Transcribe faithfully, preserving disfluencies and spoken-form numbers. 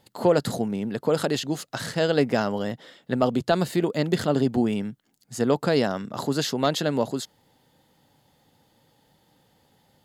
כל התחומים, לכל אחד יש גוף אחר לגמרי, למרביתם אפילו אין בכלל ריבועים, זה לא קיים, אחוז השומן שלהם הוא אחוז